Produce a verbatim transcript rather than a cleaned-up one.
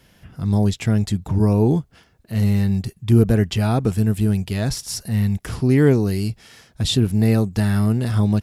I'm always trying to grow and do a better job of interviewing guests, and clearly I should have nailed down how much